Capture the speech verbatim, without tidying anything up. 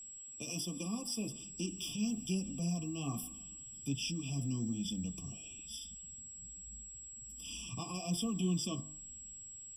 And so God says it can't get bad enough that you have no reason to praise. I, I started doing some